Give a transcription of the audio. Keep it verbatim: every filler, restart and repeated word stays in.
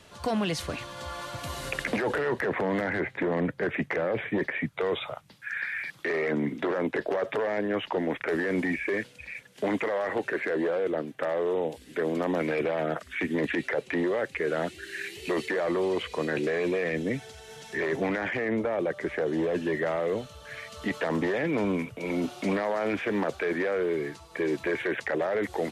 ¿Cómo les fue? Yo creo que fue una gestión eficaz y exitosa. Eh, durante cuatro años, como usted bien dice, un trabajo que se había adelantado de una manera significativa, que era los diálogos con el E L N, eh, una agenda a la que se había llegado y también un, un, un avance en materia de, de desescalar el conflicto